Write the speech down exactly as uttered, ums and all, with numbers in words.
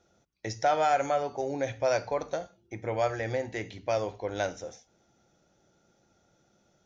Estaba armado con una espada corta y probablemente equipados con lanzas.